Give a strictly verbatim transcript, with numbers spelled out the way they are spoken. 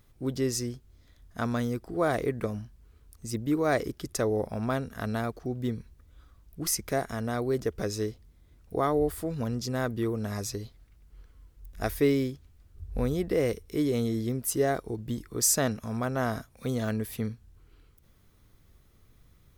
wogyezi, amanyɔkuo a ɛdɔm, zibiwa a ɛkita wɔ ɔman anaa kuo bi mu, wo sika anaa w'agyapadze, wɔawɔfo wɔn gyinabea n'adze. Afei, onyi dɛ ɛyɛ nyɛyim tia obi osian ɔman a onya no fi mu.